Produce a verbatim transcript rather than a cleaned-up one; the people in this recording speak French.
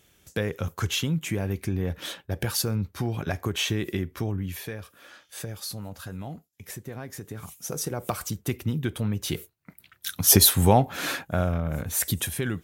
coaching, tu es avec les, la personne pour la coacher et pour lui faire faire son entraînement, et cetera, et cetera. Ça, c'est la partie technique de ton métier. C'est souvent euh, ce qui te fait le